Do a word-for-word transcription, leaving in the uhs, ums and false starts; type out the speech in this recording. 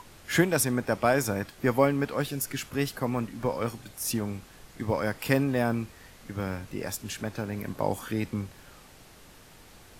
Schön, dass ihr mit dabei seid. Wir wollen mit euch ins Gespräch kommen und über eure Beziehung, über euer Kennenlernen, über die ersten Schmetterlinge im Bauch reden